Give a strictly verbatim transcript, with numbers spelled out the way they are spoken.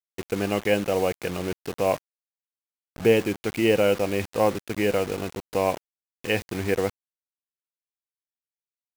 niiden menokentällä, vaikka en ole nyt tota, B-tyttökierroita, niin A-tyttökierroita, niin tota, ehtinyt hirveästi